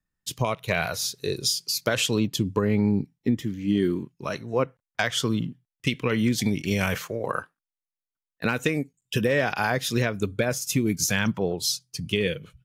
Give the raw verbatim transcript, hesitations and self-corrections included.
this podcast is especially to bring into view like what actually people are using the A I for. And I think today I actually have the best two examples to give.